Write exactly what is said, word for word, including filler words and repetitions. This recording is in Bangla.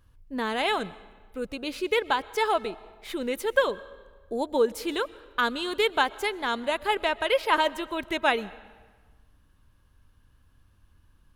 নারায়ণ, প্রতিবেশীদের বাচ্চা হবে, শুনেছ তো? ও বলছিল আমি ওদের বাচ্চার নাম রাখার ব্যাপারে সাহায্য করতে পারি।